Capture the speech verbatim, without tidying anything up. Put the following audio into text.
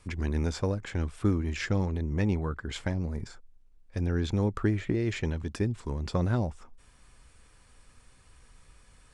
Judgment in the selection of food is shown in many workers' families, and there is no appreciation of its influence on health.